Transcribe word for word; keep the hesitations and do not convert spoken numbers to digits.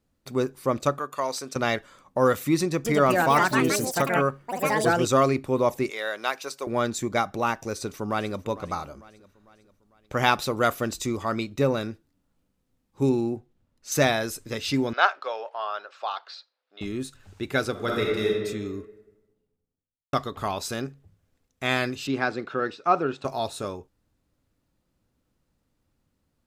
with from Tucker Carlson tonight are refusing to appear on Fox News since Tucker was bizarrely pulled off the air, and not just the ones who got blacklisted from writing a book about him. Perhaps a reference to Harmeet Dillon, who says that she will not go on Fox News because of what they did to Tucker Carlson, and she has encouraged others to also